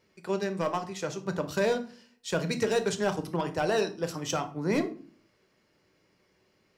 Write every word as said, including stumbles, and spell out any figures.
קודם ואמרתי שהשוק מתמחר, שהריבית תרד ב-שני אחוז, כלומר היא תעלה ל-חמישה אחוזים,